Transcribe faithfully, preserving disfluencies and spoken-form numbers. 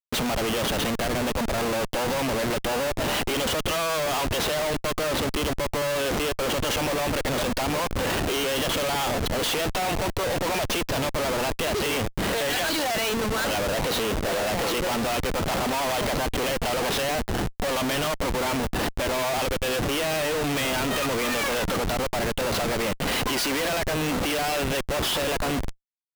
son maravillosas, se encargan de comprarlo todo, moverlo todo, y nosotros, aunque sea un poco sentir un poco decir, pero nosotros somos los hombres que nos sentamos y ellas son las sientan un poco un poco machistas, ¿no? Pero la verdad es que así. Ellas, ayudaréis, ¿no? La verdad es que sí, la verdad es que sí, cuando hay que cortar jamón o hay que hacer chuleta o lo que sea, por lo menos procuramos. Pero a lo que te decía es un meante moviendo todo esto, cortarlo para que todo salga bien. Y si viera la cantidad de cosas, la cantidad